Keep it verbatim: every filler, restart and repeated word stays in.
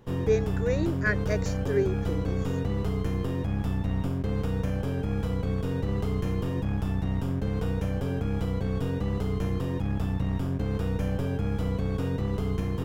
Then green at X three, please.